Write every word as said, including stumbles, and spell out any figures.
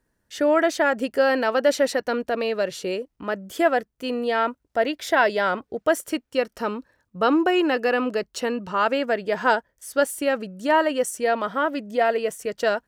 षोडशाधिक नवदशशतं तमे वर्षे मध्यवर्तिन्यां परीक्षायाम् उपस्थित्यर्थं बम्बई नगरं गच्छन् भावे वर्यः स्वस्य विद्यालयस्य महाविद्यालयस्य च